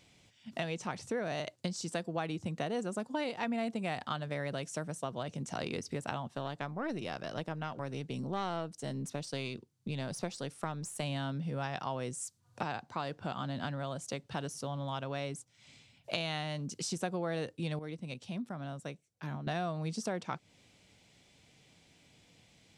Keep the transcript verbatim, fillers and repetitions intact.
And we talked through it, and she's like, why do you think that is? I was like, well, I, I mean, I think I, on a very like surface level, I can tell you it's because I don't feel like I'm worthy of it. Like I'm not worthy of being loved. And especially, you know, especially from Sam, who I always uh, probably put on an unrealistic pedestal in a lot of ways. And she's like, well, where, you know, where do you think it came from? And I was like, I don't know. And we just started talking.